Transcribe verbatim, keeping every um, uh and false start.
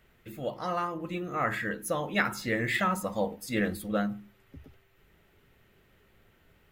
父阿拉乌丁二世遭亚齐人杀死后继任苏丹。